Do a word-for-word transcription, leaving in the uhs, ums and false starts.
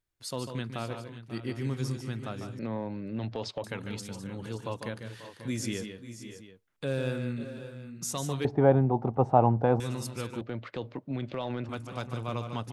O pessoal a comentar, eu, eu vi uma vez um comentário num, num post qualquer no Insta, num reel qualquer, que dizia: um, se alguma vez tiverem de ultrapassar um Tesla, não se preocupem, porque ele muito provavelmente vai, vai travar automaticamente.